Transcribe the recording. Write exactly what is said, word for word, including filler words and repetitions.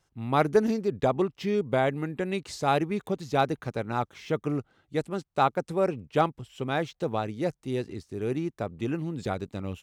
مردَن ہٕنٛدۍ ڈبٕل چھِ بیڈمنٹنٕکۍ ساروِی کھۄتہٕ زِیٛادٕ خطرناک شکٕل، یَتھ منٛز طاقتور جمپ سمیش تہٕ واریٛاہ تیز اضطراری تبدیلَن ہُنٛد زیادٕ تناسب چھُ۔